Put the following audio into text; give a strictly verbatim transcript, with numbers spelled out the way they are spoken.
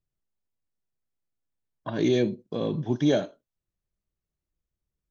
हाँ, ये अ, भुटिया।